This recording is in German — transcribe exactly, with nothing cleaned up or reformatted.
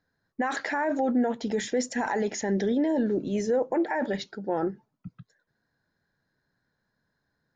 Nach Karl wurden noch die Geschwister Alexandrine, Luise und Albrecht geboren.